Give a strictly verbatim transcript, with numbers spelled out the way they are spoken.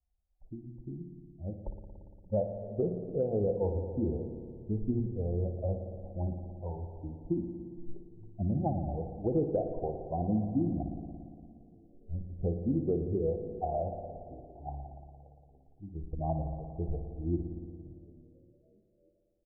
Right? That this area over here, this is the area of zero point zero two two. And we want to know, what is that corresponding V number? Right? Because these over here are uh, these are phenomena of physics.